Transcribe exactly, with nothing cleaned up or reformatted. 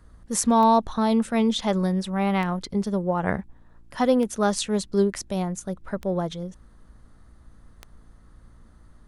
The small, pine-fringed headlands ran out into the water, cutting its lustrous blue expanse like purple wedges.